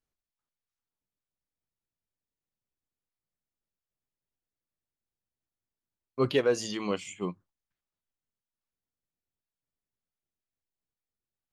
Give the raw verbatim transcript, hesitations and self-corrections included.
Ok, vas-y, dis-moi, je suis chaud.